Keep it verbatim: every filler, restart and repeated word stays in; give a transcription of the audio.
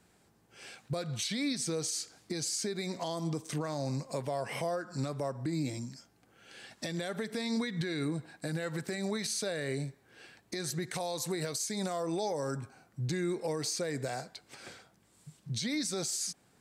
But Jesus is sitting on the throne of our heart and of our being. And everything we do and everything we say is because we have seen our Lord do or say that. Jesus